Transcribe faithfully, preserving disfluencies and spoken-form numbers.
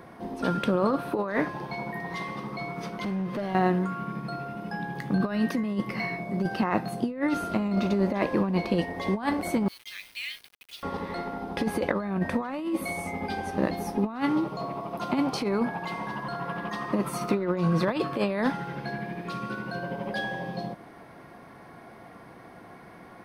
So I have a total of four. And then I'm going to make the cat's ears, and to do that you want to take one single strand, twist it around twice, so that's one and two, that's three rings right there.